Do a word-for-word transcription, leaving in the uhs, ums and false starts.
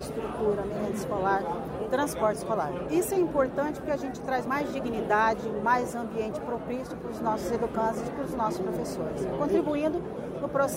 Estrutura, merenda escolar, transporte escolar. Isso é importante porque a gente traz mais dignidade, mais ambiente propício para os nossos educandos e para os nossos professores, contribuindo no processo